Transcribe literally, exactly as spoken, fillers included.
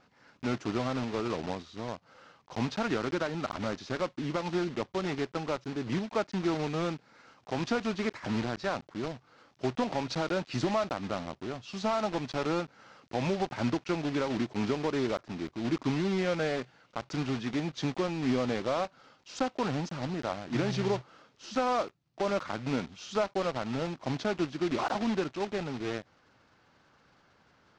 조정하는 걸 넘어서서 검찰을 여러 개 다니면 나눠야죠. 제가 이 방송에 몇 번 얘기했던 것 같은데 미국 같은 경우는 검찰 조직이 단일하지 않고요. 보통 검찰은 기소만 담당하고요. 수사하는 검찰은 법무부 반독점국이라고 우리 공정거래 같은 게 있고 우리 금융위원회 같은 조직인 증권위원회가 수사권을 행사합니다. 이런 식으로 수사권을 갖는 수사권을 갖는 검찰 조직을 여러 군데로 쪼개는 게